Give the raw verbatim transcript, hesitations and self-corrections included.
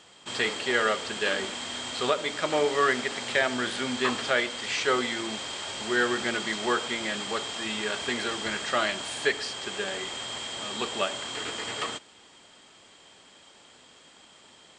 take care of today. So let me come over and get the camera zoomed in tight to show you where we're going to be working and what the uh, things that we're going to try and fix today uh, look like.